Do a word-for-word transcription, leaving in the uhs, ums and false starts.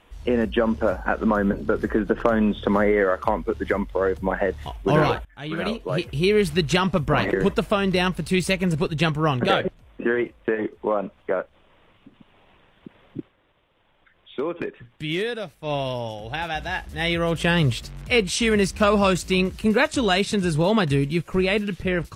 in a jumper at the moment, but because the phone's to my ear, I can't put the jumper over my head. All right, are you ready? Like, Here is the jumper break. Put the phone down for two seconds and put the jumper on. Go. Okay. Three, two, one, go. Sorted. Beautiful. How about that? Now you're all changed. Ed Sheeran is co-hosting. Congratulations as well, my dude. You've created a pair of